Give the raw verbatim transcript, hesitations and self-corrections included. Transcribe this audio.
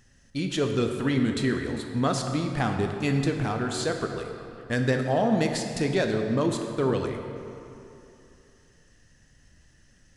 Each of the three materials must be pounded into powder separately, and then all mixed together most thoroughly.